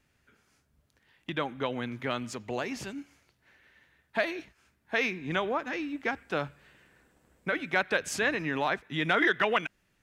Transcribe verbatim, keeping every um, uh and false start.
You don't go in guns a-blazing. Hey, hey, you know what? Hey, you got the, no, you got that sin in your life. You know you're going